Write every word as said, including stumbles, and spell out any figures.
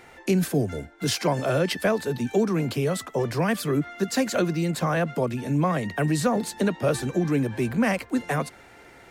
Informal, the strong urge felt at the ordering kiosk or drive-thru that takes over the entire body and mind and results in a person ordering a Big Mac without